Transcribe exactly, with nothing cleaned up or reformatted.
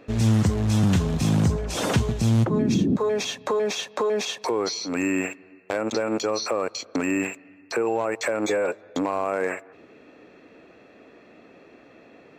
Push, push, push, push. Push me, and then just touch me, till I can get my